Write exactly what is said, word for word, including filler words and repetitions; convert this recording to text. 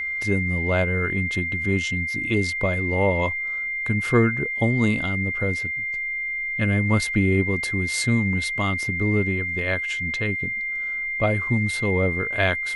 in the ladder into divisions is by law conferred only on the President, and I must be able to assume responsibility of the action taken by whomsoever acts